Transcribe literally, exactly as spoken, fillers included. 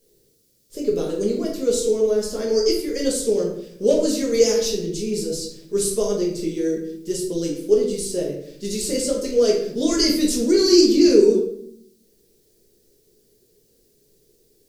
Think about it. When you went through a storm last time, or if you're in a storm, what was your reaction to Jesus responding to your disbelief? What did you say? Did you say something like, Lord, if it's really you,